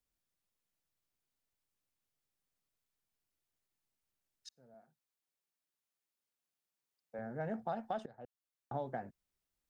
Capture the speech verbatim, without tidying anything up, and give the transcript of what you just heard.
是的。对，我感觉滑滑雪还然后感